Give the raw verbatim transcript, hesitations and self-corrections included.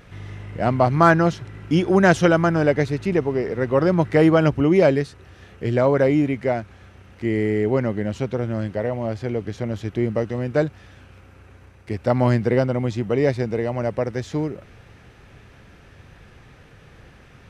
ambas manos y una sola mano de la calle Chile, porque recordemos que ahí van los pluviales, es la obra hídrica que, bueno, que nosotros nos encargamos de hacer lo que son los estudios de impacto ambiental, que estamos entregando a la municipalidad, ya entregamos la parte sur.